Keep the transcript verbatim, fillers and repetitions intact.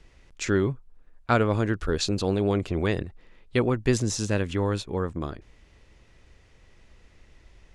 True, out of a hundred persons, only one can win. Yet what business is that of yours or of mine?